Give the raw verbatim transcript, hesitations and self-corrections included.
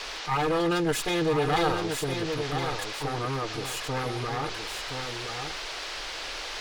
I don't understand it at all. I don't understand it at all. Corner of the stray yacht.